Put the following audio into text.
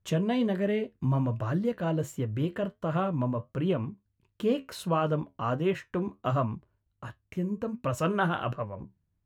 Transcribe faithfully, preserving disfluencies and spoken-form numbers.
चेन्नैनगरे मम बाल्यकालस्य बेकर्तः मम प्रियं केक् स्वादम् आदेष्टुम् अहम् अत्यन्तं प्रसन्नः अभवम्।